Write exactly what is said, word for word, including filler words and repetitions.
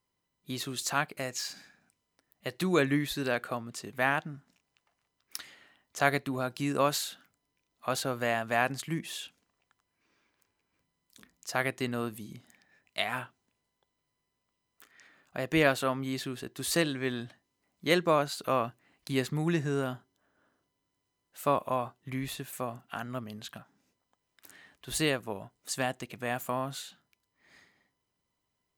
Jesus, tak, at, at du er lyset, der er kommet til verden. Tak, at du har givet os også at være verdens lys. Tak, at det er noget, vi er. Og jeg beder os om, Jesus, at du selv vil hjælpe os og give os muligheder for at lyse for andre mennesker. Du ser, hvor svært det kan være for os.